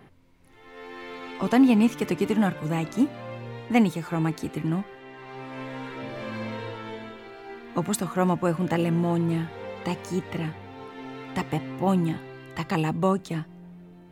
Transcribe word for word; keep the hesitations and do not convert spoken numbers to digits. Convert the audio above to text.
Όταν γεννήθηκε το κίτρινο αρκουδάκι, δεν είχε χρώμα κίτρινο. Όπως το χρώμα που έχουν τα λεμόνια, τα κίτρα, τα πεπόνια, τα καλαμπόκια,